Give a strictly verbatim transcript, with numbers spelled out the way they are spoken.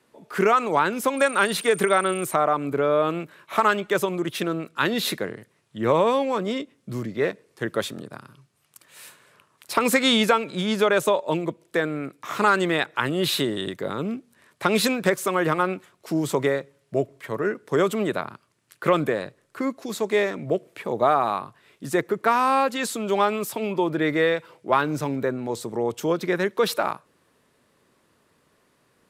그러한 완성된 안식에 들어가는 사람들은 하나님께서 누리시는 안식을 영원히 누리게 될 것입니다. 창세기 이 장 이 절에서 언급된 하나님의 안식은 당신 백성을 향한 구속의 목표를 보여줍니다. 그런데 그 구속의 목표가 이제 끝까지 순종한 성도들에게 완성된 모습으로 주어지게 될 것이다.